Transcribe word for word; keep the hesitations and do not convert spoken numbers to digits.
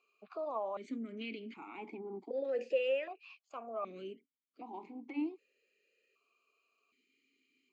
Cứ ngồi xong rồi nghe điện thoại thì mình cũng hơi chán, xong rồi câu hỏi thăng tiến.